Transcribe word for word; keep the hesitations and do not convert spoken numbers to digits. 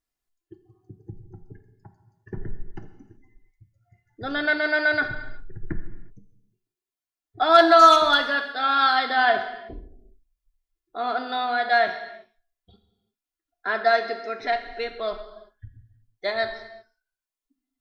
No, no, no, no, no, no, no. Oh no, I got, uh, I died. Oh no, I died. I died to protect people. That's